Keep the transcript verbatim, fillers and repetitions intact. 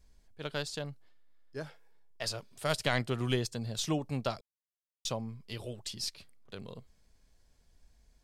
Peter Christian. Ja. Altså, første gang, da du læste den her, slog den der som erotisk på den måde?